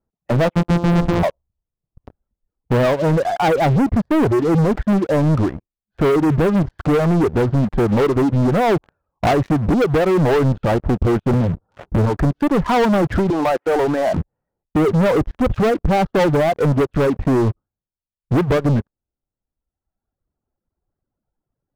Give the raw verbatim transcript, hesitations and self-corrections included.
And that's, well, and I, I hate to say it, it, it makes me angry. So it, it doesn't scare me, it doesn't uh, motivate me, you know, I should be a better, more insightful person, and, you know, consider how am I treating my fellow man. It, no, it skips right past all that and gets right to, you're bugging the